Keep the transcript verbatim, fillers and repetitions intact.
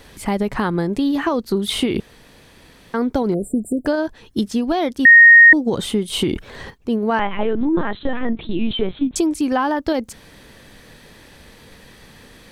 塞德卡门第一号组曲、当斗牛士之歌以及威尔第布果序曲，另外还有努马社和体育学系竞技啦啦队。